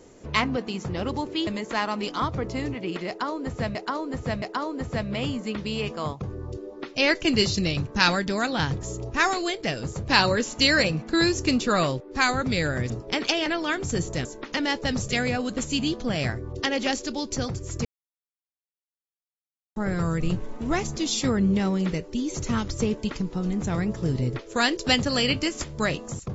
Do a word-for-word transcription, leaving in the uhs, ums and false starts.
And with these notable features, miss out on the opportunity to own this, own this, own this amazing vehicle. Air conditioning, power door locks, power windows, power steering, cruise control, power mirrors, an A M alarm system, M F M stereo with a C D player, an adjustable tilt steering. Priority, rest assured knowing that these top safety components are included: front ventilated disc brakes,